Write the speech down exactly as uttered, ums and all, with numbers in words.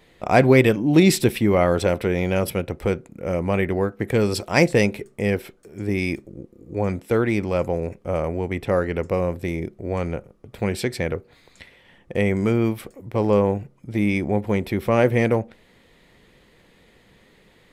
I'd wait at least a few hours after the announcement to put uh, money to work, because I think if the one thirty level uh, will be target above the one twenty-six handle, a move below the one point two five handle